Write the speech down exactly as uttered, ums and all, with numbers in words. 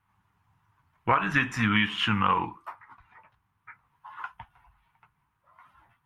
What is it you wish to know?